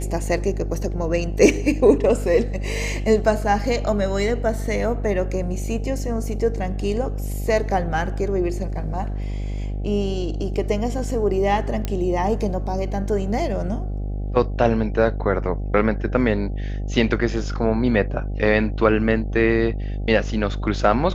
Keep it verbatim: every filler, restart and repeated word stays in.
está cerca y que cuesta como veinte euros el, el pasaje, o me voy de paseo, pero que mi sitio sea un sitio tranquilo, cerca al mar, quiero vivir cerca al mar, y, y que tenga esa seguridad, tranquilidad y que no pague tanto dinero, ¿no? Totalmente de acuerdo. Realmente también siento que esa es como mi meta. Eventualmente, mira, si nos cruzamos,